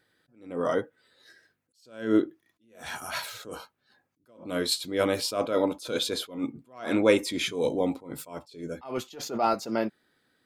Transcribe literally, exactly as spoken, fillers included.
in a row. So, yeah, God knows, to be honest. I don't want to touch this one. Brighton way too short at one point five two, though. I was just about to mention